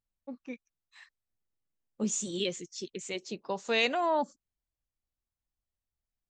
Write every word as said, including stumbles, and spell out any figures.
Ok. Uy, sí, ese, chi- ese chico fue, no.